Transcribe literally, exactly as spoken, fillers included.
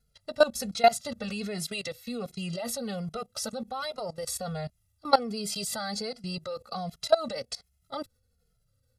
The Pope suggested believers read a few of the lesser-known books of the Bible this summer. Among these he cited the Book of Tobit. On